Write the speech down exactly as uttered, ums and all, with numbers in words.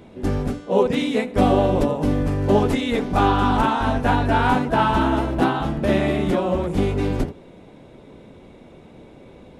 O di en go, o di en pa, da da da.